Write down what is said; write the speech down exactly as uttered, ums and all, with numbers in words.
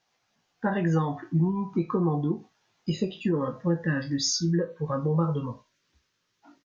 Par exemple une unité commando effectuant un pointage de cible pour un bombardement.